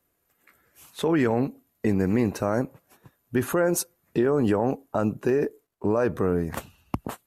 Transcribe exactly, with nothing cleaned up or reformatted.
So-young, in the meantime, befriends Eun-young at the library.